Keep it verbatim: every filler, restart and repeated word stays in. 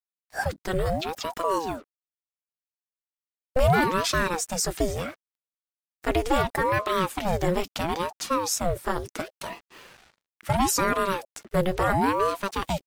sjuttonhundratrettionio. Med allra käraste Sofia. För ditt välkomna brev förliden vecka vill jag tusenfalt tacka. För vi sa det rätt när du bannade mig för att jag